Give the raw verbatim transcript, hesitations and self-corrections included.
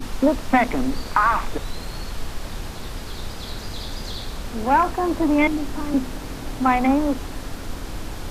split seconds after. Welcome to the end of time. My name is